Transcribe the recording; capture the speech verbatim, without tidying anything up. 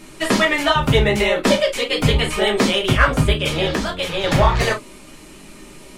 This women love Eminem. Chicka, chicka, chicka, Slim Shady. I'm sick of him. Look at him walking around.